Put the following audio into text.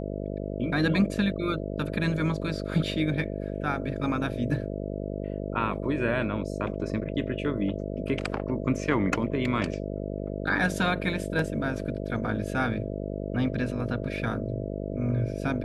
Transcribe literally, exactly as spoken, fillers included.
Ainda bem que você ligou, eu tava querendo ver umas coisas contigo, re- sabe, reclamar da vida. Ah, pois é, não, sabe, tô sempre aqui pra te ouvir. O que que aconteceu? Me conta aí mais. Ah, é só aquele estresse básico do trabalho, sabe? Na empresa ela tá puxado. Hum, sabe?